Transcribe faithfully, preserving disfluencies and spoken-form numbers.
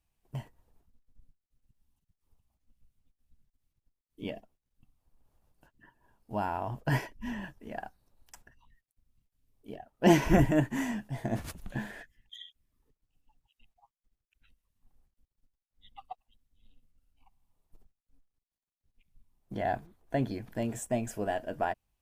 Yeah. Wow. Yeah. Yeah. Yeah. Thank you. Thanks. Thanks for that advice.